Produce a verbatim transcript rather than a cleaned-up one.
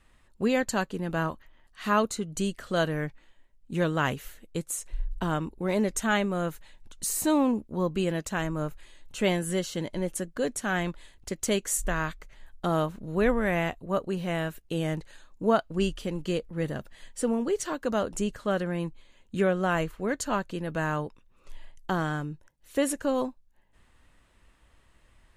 We are talking about how to declutter your life. It's um, we're in a time of, soon we'll be in a time of transition, and it's a good time to take stock of where we're at, what we have, and what we can get rid of. So when we talk about decluttering your life, we're talking about um, physical,